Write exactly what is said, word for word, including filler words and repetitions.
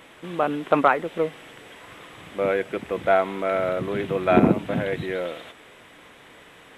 ban sầm rải được rồi bởi cực tổ tam nuôi đô la phải hay gì